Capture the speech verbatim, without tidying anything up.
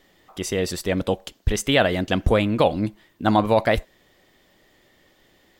i seriesystemet och prestera egentligen på en gång. När man bevakar ett